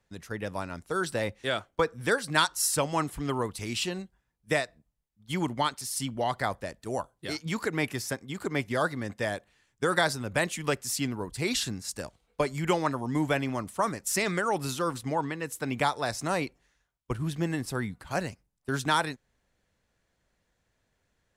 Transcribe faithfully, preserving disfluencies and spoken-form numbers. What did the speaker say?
the trade deadline on Thursday. Yeah. But there's not someone from the rotation that you would want to see walk out that door. Yeah. It, you could make a you could make the argument that there are guys on the bench you'd like to see in the rotation still, but you don't want to remove anyone from it. Sam Merrill deserves more minutes than he got last night, but whose minutes are you cutting? There's not an